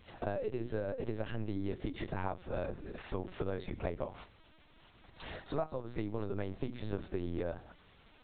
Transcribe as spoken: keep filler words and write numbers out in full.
uh, it is a it is a handy feature to have uh, for for those who play golf. So that's obviously one of the main features of the uh,